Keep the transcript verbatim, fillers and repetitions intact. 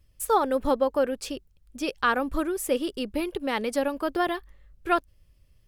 ହତାଶ ଅନୁଭବ କରୁଛି ଯେ ଆରମ୍ଭରୁ ସେହି ଇଭେଣ୍ଟ ମ୍ୟାନେଜରଙ୍କ ଦ୍ୱାରା ପ୍ର